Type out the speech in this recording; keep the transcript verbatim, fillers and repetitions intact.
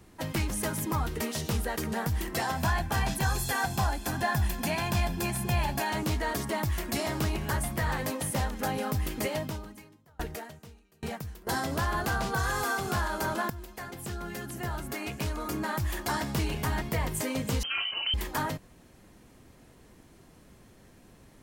Ты все смотришь из окна. Давай пойдем с тобой туда, где нет ни снега, ни дождя, где мы останемся вдвоем, где будем только ты и я. Ла-ла-ла-ла-ла-ла-ла. Танцуют звезды и луна, а ты опять сидишь.